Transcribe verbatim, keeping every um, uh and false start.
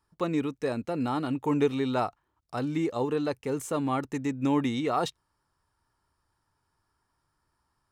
Open ಇರುತ್ತೆ ಅಂತ ನಾನ್ ಅನ್ಕೊಂಡಿರ್ಲಿಲ್ಲ. ಅಲ್ಲಿ ಅವ್ರೆಲ್ಲ ಕೆಲ್ಸ ಮಾಡ್ತಿದ್ದಿದ್ ನೋಡಿ ಆಶ್ಚರ್ಯ ಆಗೋಯ್ತು.